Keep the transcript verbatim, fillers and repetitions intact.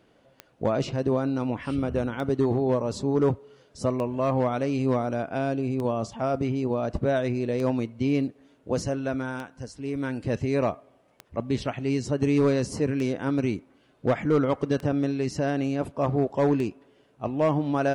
وأشهد أن محمدًا عبده ورسوله صلى الله عليه وعلى آله وأصحابه وأتباعه إلى يوم الدين وسلم تسليمًا كثيرا. رب اشرح لي صدري ويسر لي أمري واحلل عقدة من لساني يفقه قولي. اللهم لا